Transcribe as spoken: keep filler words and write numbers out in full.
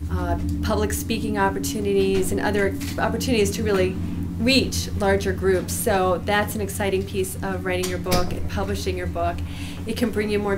uh, public speaking opportunities and other opportunities to really reach larger groups. So that's an exciting piece of writing your book and publishing your book. It can bring you more